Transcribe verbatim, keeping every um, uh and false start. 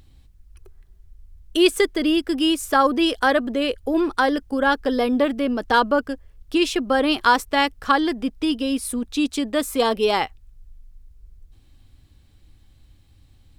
इस तरीक गी सऊदी अरब दे उम्म अल कुरा कैलेंडर दे मताबक किश ब'रें आस्तै ख'ल्ल दित्ती गेई सूची च दस्सेआ गेआ ऐ।